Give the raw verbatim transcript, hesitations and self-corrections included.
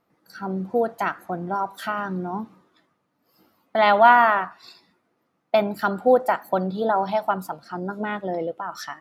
คำพูดจากคนรอบข้างเนาะแปลว่าเป็นคำพูดจากคนที่เราให้ความสำคัญมากๆเลยหรือเปล่าคะ